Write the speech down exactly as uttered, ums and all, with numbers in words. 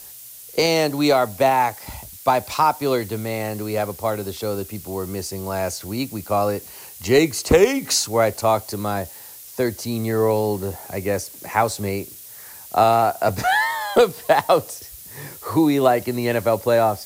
And we are back. By popular demand, we have a part of the show that people were missing last week. We call it Jake's Takes, where I talk to my thirteen-year-old, I guess, housemate uh, about who we like in the N F L playoffs.